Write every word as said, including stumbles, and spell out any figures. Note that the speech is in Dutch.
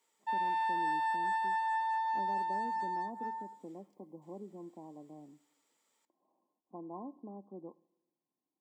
rondreminiscentie en waarbij ik de nadruk heb gelegd op de horizontale lijn. Vandaag maken we de